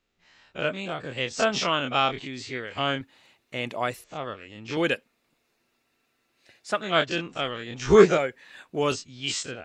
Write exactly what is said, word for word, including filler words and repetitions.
But I mean, I could have sunshine and barbecues here at home, and I thoroughly enjoyed it. Something I didn't thoroughly enjoy, though, was yesterday.